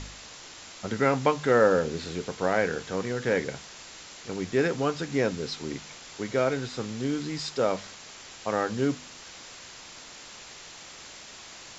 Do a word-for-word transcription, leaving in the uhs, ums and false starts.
Underground Bunker, this is your proprietor, Tony Ortega. And we did it once again this week. We got into some newsy stuff on our new